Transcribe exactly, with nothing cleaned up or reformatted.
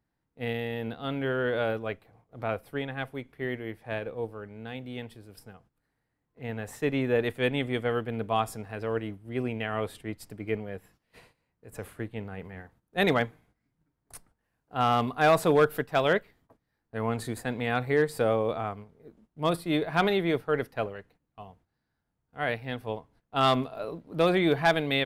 In under uh, like about a three and a half week period, we've had over ninety inches of snow. In a city that, if any of you have ever been to Boston, has already really narrow streets to begin with. It's a freaking nightmare. Anyway, um, I also work for Telerik. They're the ones who sent me out here. So um, most of you, how many of you have heard of Telerik? Oh, all right, a handful. Um, uh, those of you who haven't may